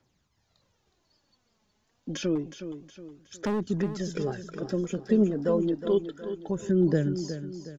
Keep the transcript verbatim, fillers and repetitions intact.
Джой, Джой, ставлю тебе дизлайк, потому что ты мне дал не тот коффин дэнс.